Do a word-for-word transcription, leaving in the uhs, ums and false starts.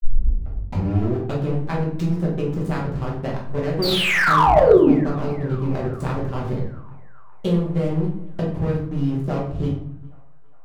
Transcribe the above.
I can, I can do something to sabotage that. Whatever I thought I was going to do, I would sabotage it. And then, of course, the self-hate